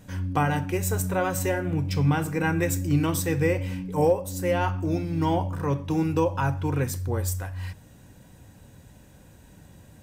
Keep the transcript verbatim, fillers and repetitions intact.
para que esas trabas sean mucho más grandes y no se dé o sea un no rotundo a tu respuesta.